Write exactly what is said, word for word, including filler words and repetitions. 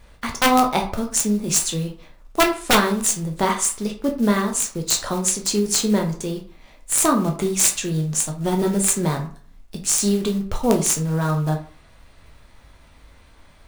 At all epochs in history, one finds in the vast liquid mass which constitutes humanity some of these streams of venomous men, exuding poison around them.